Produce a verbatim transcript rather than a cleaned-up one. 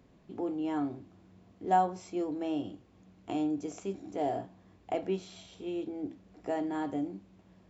Boon Yang, Lau Siew Mei, and Jacintha Abisheganaden